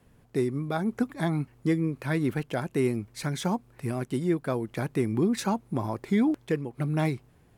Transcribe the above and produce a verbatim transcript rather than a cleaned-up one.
Tiệm bán thức ăn nhưng thay vì phải trả tiền sang shop thì họ chỉ yêu cầu trả tiền mướn shop mà họ thiếu trên một năm nay.